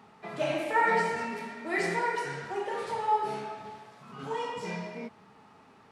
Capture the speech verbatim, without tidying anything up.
Get first. Where's first? Like the frog. Point.